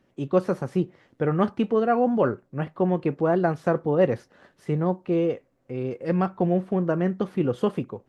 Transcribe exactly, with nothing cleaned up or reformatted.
y cosas así. Pero no es tipo Dragon Ball, no es como que puedas lanzar poderes, sino que eh, es más como un fundamento filosófico.